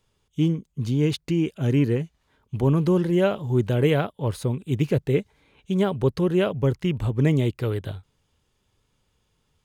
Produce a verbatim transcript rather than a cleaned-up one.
ᱤᱧ G S T ᱟᱹᱨᱤ ᱨᱮ ᱵᱚᱱᱚᱫᱚᱞ ᱨᱮᱭᱟᱜ ᱦᱩᱭ ᱫᱟᱲᱮᱭᱟᱜ ᱚᱨᱥᱚᱝ ᱤᱫᱤ ᱠᱟᱛᱮ ᱤᱧᱟᱹᱜ ᱵᱚᱛᱚᱨ ᱨᱮᱭᱟᱜ ᱵᱟᱹᱲᱛᱤ ᱵᱷᱟᱵᱱᱟᱧ ᱟᱹᱭᱠᱟᱹᱣ ᱮᱫᱟ ᱾